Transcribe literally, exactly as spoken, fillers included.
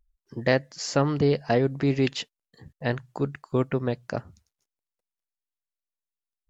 That someday I would be rich and could go to Mecca.